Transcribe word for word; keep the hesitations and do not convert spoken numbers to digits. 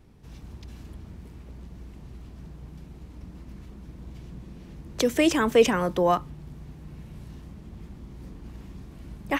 就非常非常的多。然